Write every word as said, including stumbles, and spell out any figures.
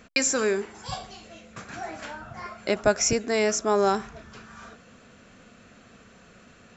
эпоксидная смола